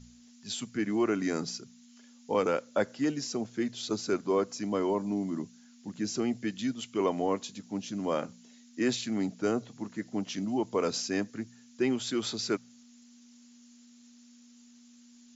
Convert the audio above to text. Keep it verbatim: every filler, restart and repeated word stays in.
de superior aliança. Ora, aqueles são feitos sacerdotes em maior número, porque são impedidos pela morte de continuar. Este, no entanto, porque continua para sempre, tem o seu sacerdócio